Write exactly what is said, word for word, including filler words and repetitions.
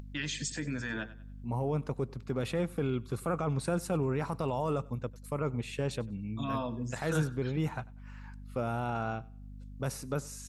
يعيش في السجن زي ده؟ ما هو انت كنت بتبقى شايف ال... بتتفرج على المسلسل والريحة طالعه لك وانت بتتفرج من الشاشة، ب- انت اه، أنت بس. حاسس بالريحة. ف بس بس